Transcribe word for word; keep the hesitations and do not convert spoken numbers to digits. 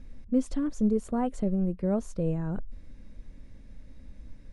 Miss Thompson dislikes having the girls stay out.